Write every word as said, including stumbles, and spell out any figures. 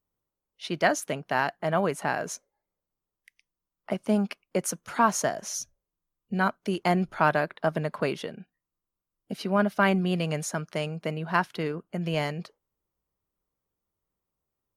She does think that, and always has. I think it's a process, not the end product of an equation. If you want to find meaning in something, then you have to, in the end,